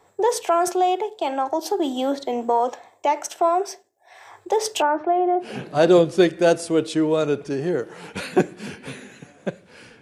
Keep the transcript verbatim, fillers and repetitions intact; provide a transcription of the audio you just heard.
This translate can also be used in both text forms. This translated... I don't think that's what you wanted to hear.